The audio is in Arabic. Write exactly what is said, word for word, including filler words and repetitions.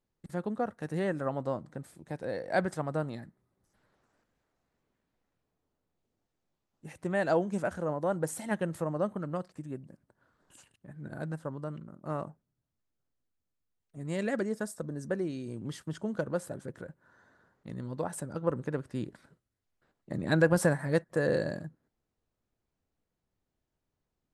فيها كونكر كانت هي اللي رمضان كان في... كانت آه، قبل رمضان يعني. احتمال، او ممكن في اخر رمضان، بس احنا كان في رمضان كنا بنقعد كتير جدا. احنا قعدنا في رمضان اه. يعني هي اللعبه دي يا اسطى بالنسبه لي مش مش كونكر بس على فكره، يعني الموضوع احسن اكبر من كده بكتير. يعني عندك مثلا حاجات آه،